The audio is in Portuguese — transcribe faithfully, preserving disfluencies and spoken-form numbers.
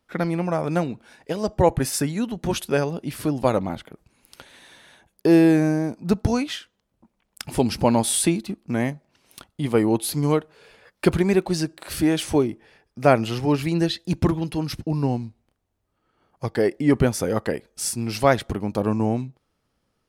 que era a minha namorada. Não, ela própria saiu do posto dela e foi levar a máscara. Uh, depois fomos para o nosso sítio, né? E veio outro senhor que a primeira coisa que fez foi dar-nos as boas-vindas e perguntou-nos o nome. Ok? E eu pensei, ok, se nos vais perguntar o nome,